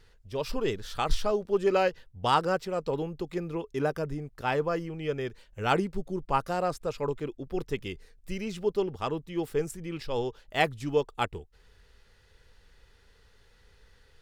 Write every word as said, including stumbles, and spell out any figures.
যশোরের শার্শা উপজেলায় বাগআঁচড়া তদন্ত কেন্দ্র এলাকাধীন কায়বা ইউনিয়নের রাড়ীপুকুর পাকা রাস্তা সড়কের উপর থেকে তিরিশ বোতল ভারতীয় ফেন্সিডিলসহ এক যুবক আটক